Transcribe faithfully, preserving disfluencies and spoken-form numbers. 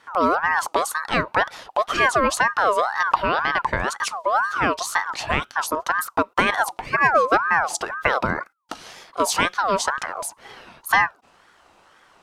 Meaning is based on output because a recent busy and perimenopause is really hard to set track your symptoms, but that is probably the most important, is tracking your symptoms. So,